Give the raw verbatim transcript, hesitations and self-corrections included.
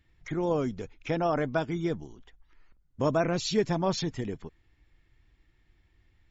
کروید کنار بقیه بود. با بررسی تماس تلفن